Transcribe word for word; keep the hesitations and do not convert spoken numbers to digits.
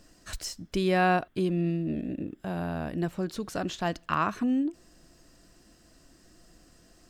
der im, äh, in der Vollzugsanstalt Aachen